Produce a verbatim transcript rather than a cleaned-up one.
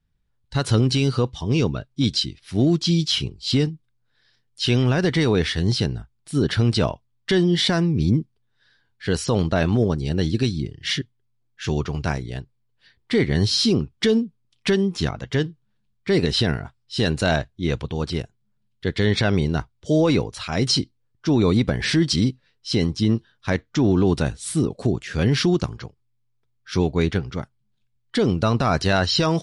他曾经和朋友们一起伏击请仙，请来的这位神仙呢，自称叫真山民，是宋代末年的一个隐士。书中代言，这人姓真，真假的真，这个姓啊，现在也不多见。这真山民呢，颇有才气，著有一本诗集，现今还著录在《四库全书》当中。书归正传，正当大家相